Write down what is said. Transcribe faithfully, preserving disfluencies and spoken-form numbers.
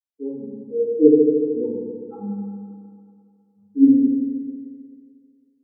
说明说为什么用当。所以